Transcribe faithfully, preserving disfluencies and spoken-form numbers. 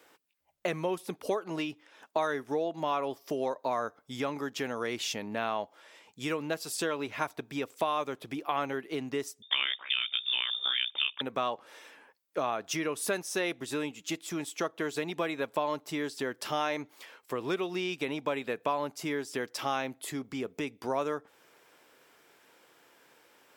and most importantly, are a role model for our younger generation. Now, you don't necessarily have to be a father to be honored in this. About uh, judo sensei, Brazilian jiu-jitsu instructors, anybody that volunteers their time for Little League, anybody that volunteers their time to be a big brother.